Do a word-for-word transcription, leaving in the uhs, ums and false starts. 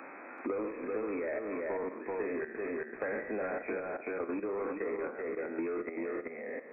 Zodiac, Frank Sinatra, Alito Ortega, and Leo Dan.